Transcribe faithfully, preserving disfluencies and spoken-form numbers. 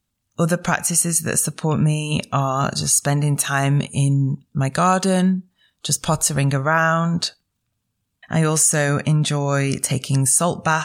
Other practices that support me are just spending time in my garden, just pottering around. I also enjoy taking salt baths